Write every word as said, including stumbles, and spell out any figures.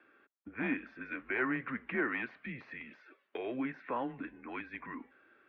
This is a very gregarious species, always found in noisy groups.